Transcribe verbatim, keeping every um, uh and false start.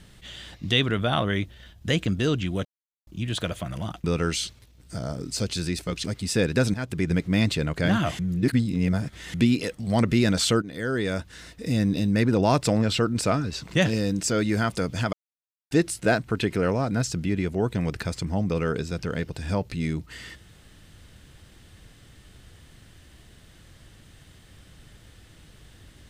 David or Valerie, they can build you what you just got to find a lot. Builders uh, such as these folks, like you said, it doesn't have to be the McMansion, okay? No. You might be, want to be in a certain area, and, and maybe the lot's only a certain size. Yeah. And so you have to have a fits that particular lot, and that's the beauty of working with a custom home builder, is that they're able to help you